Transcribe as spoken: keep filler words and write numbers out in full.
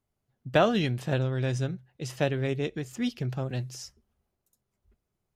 Belgian federalism is federated with three components.